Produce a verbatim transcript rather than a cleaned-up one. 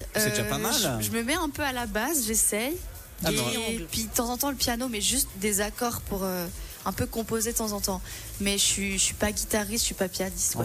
C'est euh, déjà pas mal. Je, je me mets un peu à la base, j'essaye. Ah et, et puis de temps en temps le piano, mais juste des accords pour euh, un peu composer de temps en temps. Mais je suis, je suis pas guitariste, je suis pas pianiste.